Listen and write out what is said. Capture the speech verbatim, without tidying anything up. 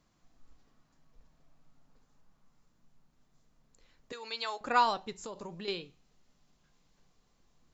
ты у меня украла пятьсот рублей